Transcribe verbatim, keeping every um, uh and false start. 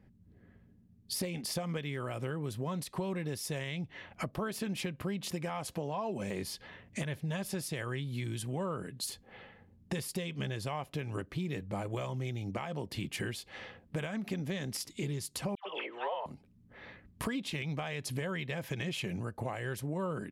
Saint somebody or other was once quoted as saying, "A person should preach the gospel always, and if necessary, use words." This statement is often repeated by well-meaning Bible teachers, but I'm convinced it is totally wrong. Preaching, by its very definition, requires words.